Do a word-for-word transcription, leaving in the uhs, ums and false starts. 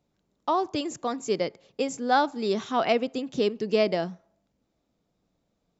All things considered, it's lovely how everything came together.